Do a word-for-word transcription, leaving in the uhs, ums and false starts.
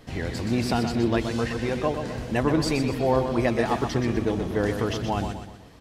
Here, it's Nissan's new light commercial vehicle. Never been seen before. We had the opportunity to build the very first one.